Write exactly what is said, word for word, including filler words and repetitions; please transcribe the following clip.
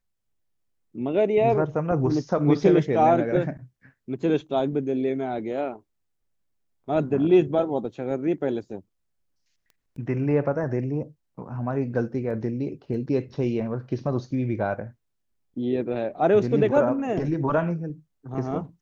मगर इस यार बार सब ना गुस्सा मिच- गुस्से मिचेल में खेलने लग स्टार्क रहे हैं। मिचेल स्टार्क भी दिल्ली में आ गया। हाँ, दिल्ली इस हाँ, बार बहुत अच्छा कर रही है पहले से। दिल्ली है, पता है दिल्ली, हमारी गलती क्या है, दिल्ली खेलती अच्छा ही है, बस किस्मत उसकी भी बेकार है। ये तो है। अरे उसको दिल्ली देखा बुरा तुमने? दिल्ली बुरा नहीं खेल। हाँ हाँ। किसको?